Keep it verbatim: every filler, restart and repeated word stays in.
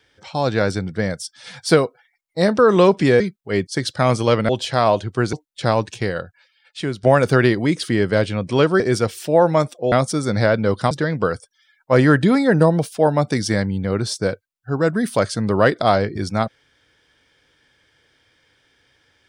Apologize in advance. So Amber Lopia weighed six pounds, eleven old child who presents child care. She was born at thirty-eight weeks via vaginal delivery, is a four-month-old ounces and had no complications during birth. While you were doing your normal four-month exam, you noticed that her red reflex in the right eye is not